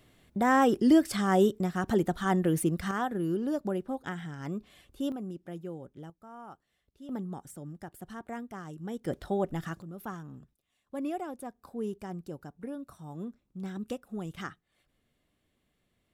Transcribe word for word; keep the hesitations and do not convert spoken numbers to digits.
ได้เลือกใช้นะคะผลิตภัณฑ์หรือสินค้าหรือเลือกบริโภคอาหารที่มันมีประโยชน์แล้วก็ที่มันเหมาะสมกับสภาพร่างกายไม่เกิดโทษนะคะคุณผู้ฟังวันนี้เราจะคุยกันเกี่ยวกับเรื่องของน้ำเก๊กฮวยค่ะ